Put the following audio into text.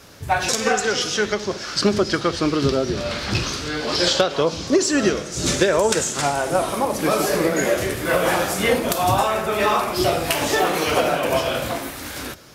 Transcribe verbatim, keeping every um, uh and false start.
Sam brzo još, čeo kako, sam upatio kako sam brzo radio. Šta to? Nisi vidio? Gde, ovdje? A, da, pa malo smo se radio.